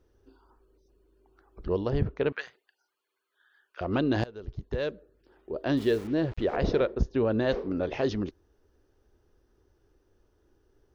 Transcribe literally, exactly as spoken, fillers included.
قلت والله فكرة باهية. فعملنا هذا الكتاب وأنجزناه في عشر اسطوانات من الحجم